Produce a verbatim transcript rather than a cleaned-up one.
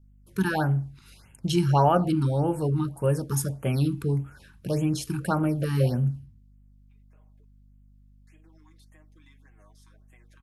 pra, de hobby novo, alguma coisa, passatempo, pra gente trocar uma ideia. Então, tô tendo muito tempo livre não, sabe? Tenho